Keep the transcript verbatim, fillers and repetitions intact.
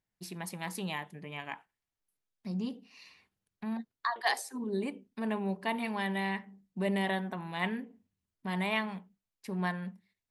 isi masing-masing ya tentunya Kak. Jadi mm, agak sulit menemukan yang mana beneran teman, mana yang cuman